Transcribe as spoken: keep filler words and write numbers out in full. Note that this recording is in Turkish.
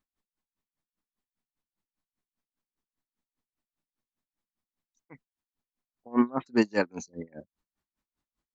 Onu nasıl becerdin sen ya?